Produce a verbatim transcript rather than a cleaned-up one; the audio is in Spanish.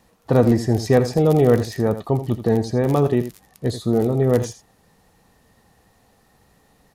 Tras licenciarse en la Universidad Complutense de Madrid, estudió en la Universidad